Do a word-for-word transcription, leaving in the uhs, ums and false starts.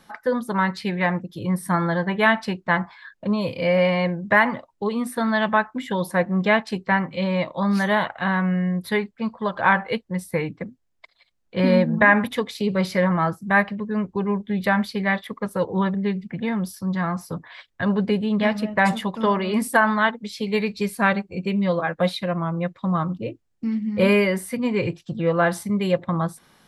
baktığım zaman çevremdeki insanlara da gerçekten hani e, ben o insanlara bakmış olsaydım gerçekten e, onlara e, söylediklerine kulak ardı etmeseydim Hı e, hı. ben birçok şeyi başaramazdım. Belki bugün gurur duyacağım şeyler çok az olabilirdi biliyor musun Cansu? Yani bu dediğin Evet, gerçekten çok çok doğru. doğru. İnsanlar bir şeyleri cesaret edemiyorlar, başaramam, yapamam diye. Hı hı. E, seni de etkiliyorlar, seni de yapamaz.